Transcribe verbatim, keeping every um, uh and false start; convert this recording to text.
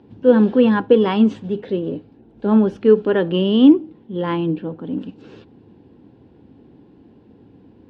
तो हमको यहाँ पे लाइंस दिख रही है, तो हम उसके ऊपर अगेन लाइन ड्रॉ करेंगे।